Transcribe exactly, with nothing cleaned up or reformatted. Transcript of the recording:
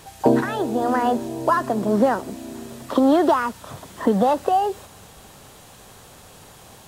Hi, Zoomers. Welcome to Zoom. Can you guess who this is?